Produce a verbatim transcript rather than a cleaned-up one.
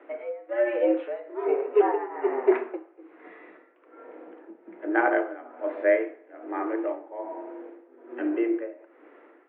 Very interesting. Another one say, Mama don't go and be there.